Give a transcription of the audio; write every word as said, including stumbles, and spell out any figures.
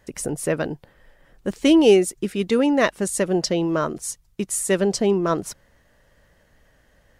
six and seven. The thing is, if you're doing that for seventeen months, it's seventeen months.